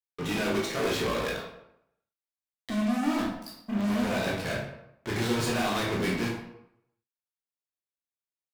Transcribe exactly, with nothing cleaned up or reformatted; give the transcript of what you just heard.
Do you know which colour she are yet? I don't know. No. Right, okay. Because obviously that'll make a big difference.